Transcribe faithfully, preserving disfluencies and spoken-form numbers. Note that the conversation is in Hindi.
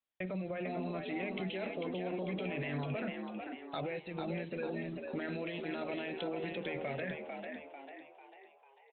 का मोबाइल ऑन होना चाहिए, क्योंकि यार फोटो वोटो भी तो लेने हैं वहाँ पर। अब ऐसे घूमने से मेमोरी ना बनाए तो वो भी तो बेकार है।